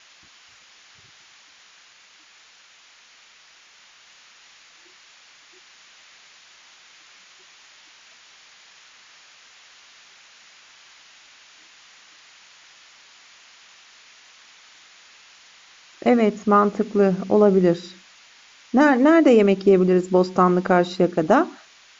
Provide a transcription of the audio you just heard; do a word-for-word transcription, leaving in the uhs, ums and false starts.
Evet, mantıklı olabilir. Ner- Nerede yemek yiyebiliriz Bostanlı Karşıyaka'da?